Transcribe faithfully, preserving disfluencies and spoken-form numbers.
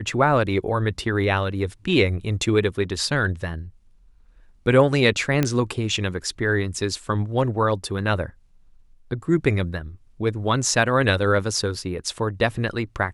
spirituality or materiality of being intuitively discerned then, but only a translocation of experiences from one world to another, a grouping of them with one set or another of associates for definitely practical